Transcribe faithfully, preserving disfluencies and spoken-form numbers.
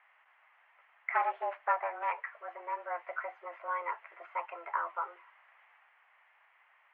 Cudahy's brother Nick was a member of the Christmas lineup for the second album.